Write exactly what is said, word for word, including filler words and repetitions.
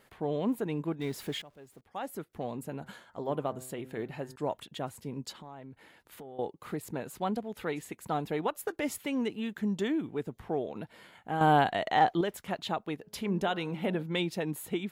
prawns, and in good news for shoppers, the price of prawns and a lot of other seafood has dropped just in time for Christmas. one double three six nine three. What's the best thing that you can do with a prawn? Uh, uh, let's catch up with Tim Dudding, Head of Meat and Seafood